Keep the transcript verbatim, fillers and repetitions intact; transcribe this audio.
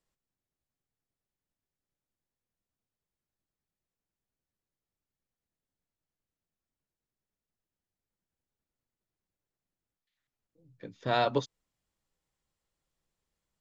فبص،